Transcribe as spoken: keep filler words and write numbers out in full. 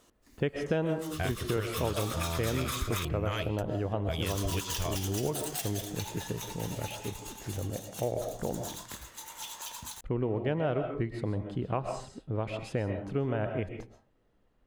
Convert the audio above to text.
Texten utgörs av de fem första verserna i Johannes evangeliets prolog som utsträcker sig från vers ett till och med arton. Prologen är uppbyggd som en kiasm vars centrum är ett